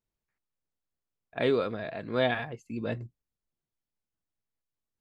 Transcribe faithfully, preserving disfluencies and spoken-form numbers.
ايوه، ما انواع عايز تجيب انهي؟